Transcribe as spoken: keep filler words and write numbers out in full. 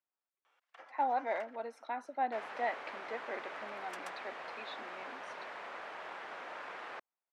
However, what is classified as debt can differ depending on the interpretation used.